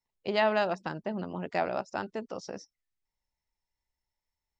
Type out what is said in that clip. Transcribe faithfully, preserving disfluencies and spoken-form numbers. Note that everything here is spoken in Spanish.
Ella habla bastante, es una mujer que habla bastante, entonces